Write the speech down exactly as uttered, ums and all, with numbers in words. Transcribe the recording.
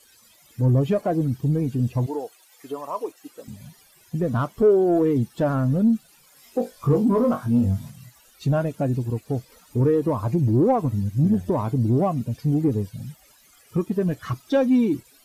뭐 러시아까지는 분명히 지금 적으로 규정을 하고 있기 때문에. 근데 나토의 입장은 꼭 그런 거는 아니에요. 지난해까지도 그렇고 올해도 아주 모호하거든요. 미국도 아주 모호합니다. 중국에 대해서는. 그렇기 때문에 갑자기